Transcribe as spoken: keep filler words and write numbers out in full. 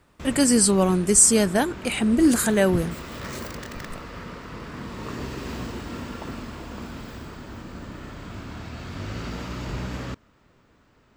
Argaz iẓewren di ṣṣyada, iḥemmel lexlawi.